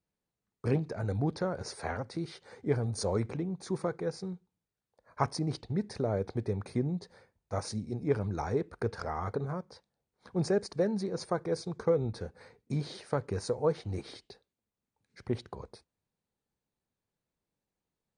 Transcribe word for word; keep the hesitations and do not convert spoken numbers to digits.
Bringt eine Mutter es fertig, ihren Säugling zu vergessen? Hat sie nicht Mitleid mit dem Kind, das sie in ihrem Leib getragen hat? Und selbst wenn sie es vergessen könnte, ich vergesse euch nicht, spricht Gott.